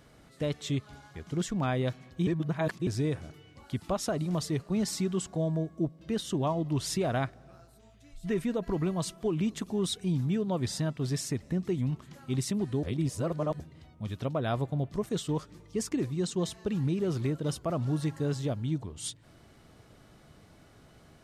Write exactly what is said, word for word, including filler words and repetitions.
Tete, Petrúcio Maia e Rebudar Bezerra, que passariam a ser conhecidos como o Pessoal do Ceará. Devido a problemas políticos, em mil novecentos e setenta e um, ele se mudou a Elizardo, onde trabalhava como professor e escrevia suas primeiras letras para músicas de amigos.